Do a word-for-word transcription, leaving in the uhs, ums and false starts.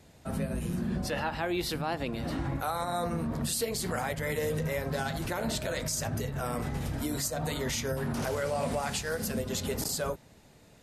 Really. So how, how are you surviving it? Um, just staying super hydrated, and uh, you kind of just gotta accept it. Um, you accept that your shirt, I wear a lot of black shirts, and they just get so